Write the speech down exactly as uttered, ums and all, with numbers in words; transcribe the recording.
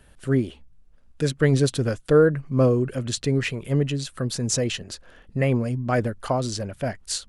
three. This brings us to the third mode of distinguishing images from sensations, namely by their causes and effects.